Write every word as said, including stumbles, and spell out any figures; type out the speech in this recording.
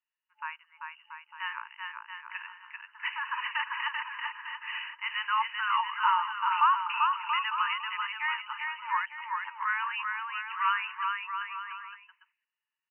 And then also, um, coffee minimizes temporarily drying